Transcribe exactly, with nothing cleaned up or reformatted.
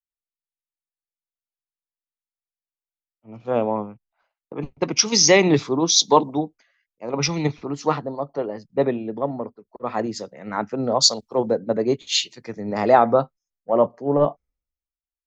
انا فاهم اه. طب انت بتشوف ازاي ان الفلوس برضو، يعني انا بشوف ان الفلوس واحده من اكتر الاسباب اللي دمرت الكره حديثا، يعني عارفين ان اصلا الكره ب- ما بقتش فكره انها لعبه ولا بطوله،